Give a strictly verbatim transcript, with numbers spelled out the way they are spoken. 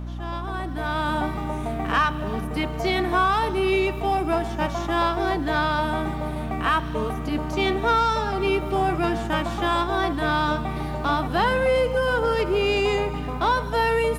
Apples dipped in honey for Rosh Hashanah. Apples dipped in honey for Rosh Hashanah. A very good year, a very